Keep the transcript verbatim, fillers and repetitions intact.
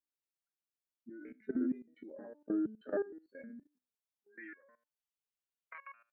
You attribute to our first target standing zero.